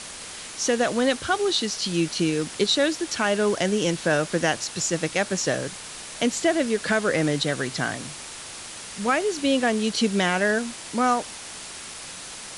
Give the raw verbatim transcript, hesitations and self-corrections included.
so that when it publishes to YouTube, it shows the title and the info for that specific episode, instead of your cover image every time. Why does being on YouTube matter? Well,